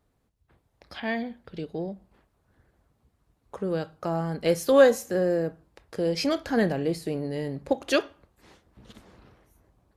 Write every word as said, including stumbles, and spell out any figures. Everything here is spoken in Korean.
칼, 그리고, 그리고 약간 에스오에스 그 신호탄을 날릴 수 있는 폭죽?